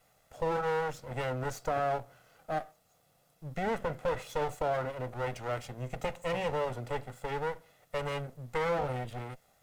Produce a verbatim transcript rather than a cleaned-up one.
Porters, again, this style. Uh, beer's been pushed so far in a, in a great direction. You can take any of those and take your favorite and then barrel age it